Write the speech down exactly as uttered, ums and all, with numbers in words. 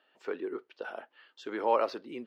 följer upp det här. Så vi har alltså ett